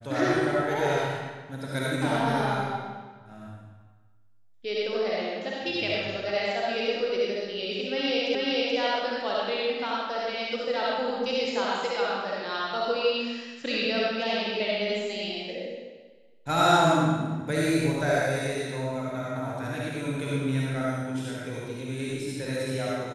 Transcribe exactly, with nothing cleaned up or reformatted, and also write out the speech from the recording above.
तो मतलब कल भी था। हाँ ये तो है, मतलब ठीक है, मतलब अगर ऐसा भी है तो कोई दिक्कत नहीं है, लेकिन वही है कि वही है कि आप अगर कॉर्पोरेट में काम कर रहे हैं तो फिर आपको उनके हिसाब से काम करना है, आपका कोई फ्रीडम या इंडिपेंडेंस नहीं है फिर। हाँ भाई होता है, कई कई लोगों का अपना अपना होता है ना कि भाई उनके भी नियम कानून कुछ शर्तें होती है कि भाई इसी तरह से ही आपको